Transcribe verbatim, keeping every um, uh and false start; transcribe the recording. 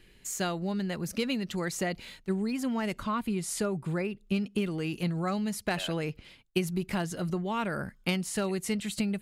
So a woman that was giving the tour said the reason why the coffee is so great in Italy, in Rome especially, yeah. is because of the water. And so it's interesting to